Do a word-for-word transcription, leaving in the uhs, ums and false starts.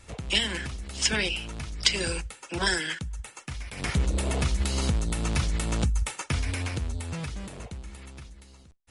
In three, two, one.